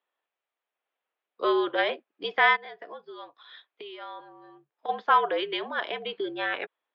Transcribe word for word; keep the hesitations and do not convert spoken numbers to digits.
Ừ, đấy, đi xa nên sẽ có giường. Thì, ờm, hôm sau đấy nếu mà em đi từ nhà em